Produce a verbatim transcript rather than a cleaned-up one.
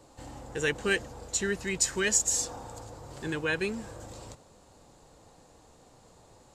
is I put two or three twists in the webbing.